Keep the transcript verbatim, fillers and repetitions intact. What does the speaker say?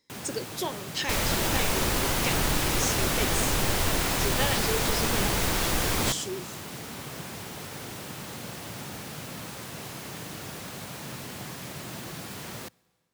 这个状态所带给你的感觉是类似的。简单来说，就是会让你很舒服。